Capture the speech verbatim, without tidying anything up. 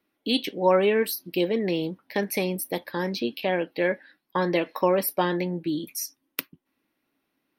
Each warrior's given name contains the kanji character on their corresponding beads.